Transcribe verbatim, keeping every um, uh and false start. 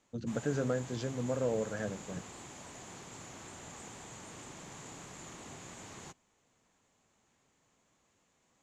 وتبقى تنزل معايا انت الجيم مره واوريها لك يعني.